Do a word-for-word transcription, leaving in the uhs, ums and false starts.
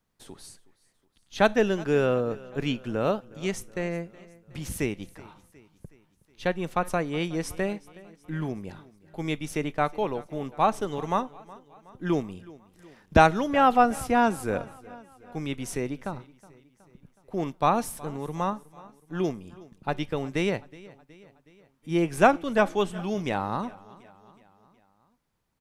sus. Cea de lângă riglă este biserica. Cea din fața ei este lumea. Cum e biserica acolo? Cu un pas în urma lumii. Dar lumea avansează. Cum e biserica? Cu un pas în urma lumii. Adică unde e? E exact unde a fost lumea